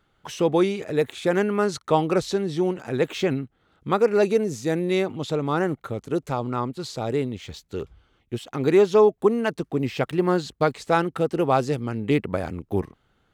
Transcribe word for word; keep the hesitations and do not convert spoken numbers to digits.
صوبٲئی اِلیکشنَن منٛز کانگریسن زیوٗن اِلیکشن مگر لگن زیننہِ مُسلمانَن خٲطرٕ تھاونہٕ آمژٕ سارے نشستہٕ، یُس انگریزو کُنہِ نتہٕ کُنہِ شکلہِ منٛز پٲکستان خٲطرٕ واضح مینڈیٹ بیان کوٚر۔